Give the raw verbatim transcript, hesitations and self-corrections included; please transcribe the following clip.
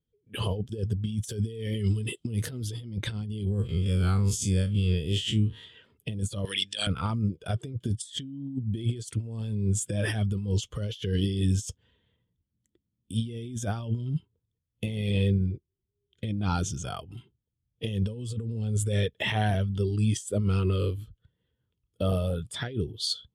hope that the beats are there. And when it, when it comes to him and Kanye working, yeah, I don't see that being an issue. And it's already done. I'm. I think the two biggest ones that have the most pressure is E A's album and and Nas's album. And those are the ones that have the least amount of uh, titles.